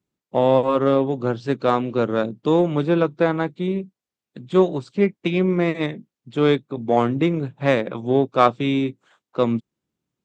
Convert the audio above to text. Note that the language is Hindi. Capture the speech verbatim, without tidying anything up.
और वो घर से काम कर रहा है, तो मुझे लगता है ना कि जो उसकी टीम में जो एक बॉन्डिंग है वो काफी कम